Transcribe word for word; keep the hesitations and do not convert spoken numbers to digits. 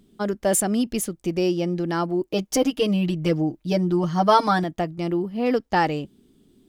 ಮಾರುತ ಸಮೀಪಿಸುತ್ತಿದೆ ಎಂದು ನಾವು ಎಚ್ಚರಿಕೆ ನೀಡಿದ್ದೆವು ಎಂದು ಹವಾಮಾನ ತಜ್ಞರು ಹೇಳುತ್ತಾರೆ.